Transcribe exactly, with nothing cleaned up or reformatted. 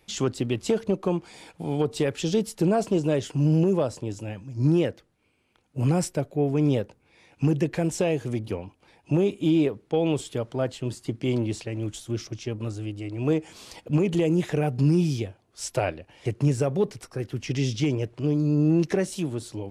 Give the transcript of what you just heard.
Вот тебе техникум, вот тебе общежитие, ты нас не знаешь, мы вас не знаем. Нет, у нас такого нет. Мы до конца их ведем. Мы и полностью оплачиваем стипендию, если они учатся в высшем учебном заведении. Мы, мы для них родные стали. Это не забота, так сказать, учреждение, это ну, некрасивое слово.